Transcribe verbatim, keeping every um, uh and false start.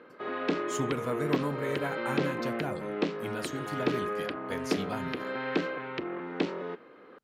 Su verdadero nombre era Anna Jackal y nació en Filadelfia, Pensilvania.